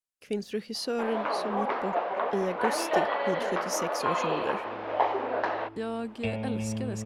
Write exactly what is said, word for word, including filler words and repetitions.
Kvinnsregissören som gick bort i augusti vid sjuttiosex års ålder. Jag älskade